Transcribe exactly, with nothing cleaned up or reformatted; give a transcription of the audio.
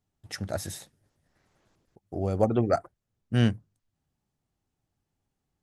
مش متأسس. وبرضه بقى. امم